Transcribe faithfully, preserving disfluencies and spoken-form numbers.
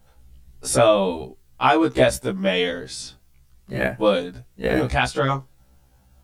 So I would guess the mayors yeah. would. Yeah. You know, Castro?